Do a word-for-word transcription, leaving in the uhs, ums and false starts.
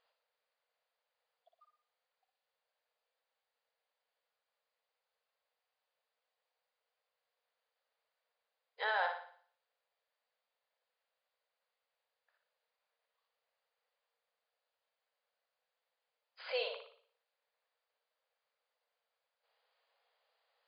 Ah. Sim.